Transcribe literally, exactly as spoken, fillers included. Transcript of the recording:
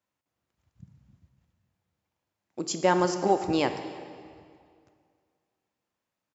у тебя мозгов нет